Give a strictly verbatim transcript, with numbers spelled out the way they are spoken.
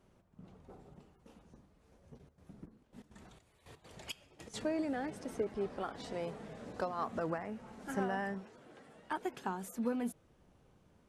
It's really nice to see people actually go out their way to uh-huh. learn. At the class, women's